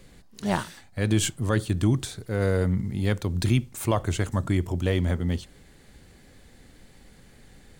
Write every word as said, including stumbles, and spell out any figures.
Ja. He, dus wat je doet, um, je hebt op drie vlakken, zeg maar, kun je problemen hebben met je.